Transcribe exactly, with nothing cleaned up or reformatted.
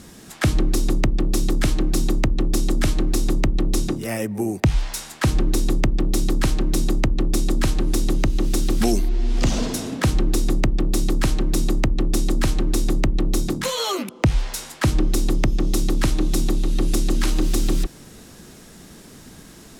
Jij boe. Boe.